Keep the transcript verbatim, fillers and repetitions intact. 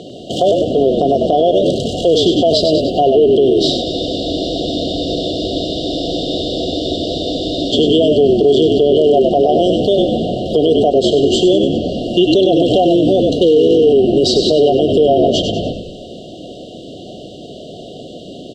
Con acabado, hoxe pasan al B P S. Enviando un proyecto de ley al Parlamento con esta resolución y todos los mecanismos que necesariamente vamos a